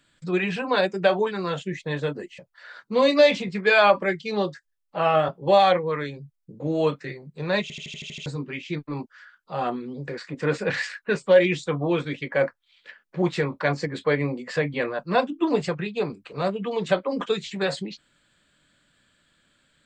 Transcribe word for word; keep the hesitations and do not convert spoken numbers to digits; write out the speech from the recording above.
режима, это довольно насущная задача. Но иначе тебя опрокинут а, варвары, готы, иначе по причинам, а, так сказать, растворишься в воздухе, как Путин в конце господина Гексогена. Надо думать о преемнике, надо думать о том, кто тебя сместит.